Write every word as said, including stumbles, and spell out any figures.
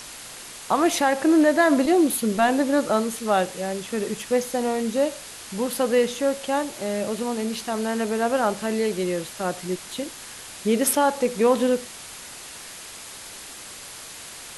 Ama şarkının neden biliyor musun? Bende biraz anısı var. Yani şöyle üç beş sene önce Bursa'da yaşıyorken e, o zaman eniştemlerle beraber Antalya'ya geliyoruz tatil için. Yedi saatlik yolculuk